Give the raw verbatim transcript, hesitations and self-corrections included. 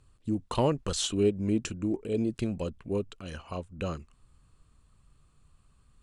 You can't persuade me to do anything but what I have done.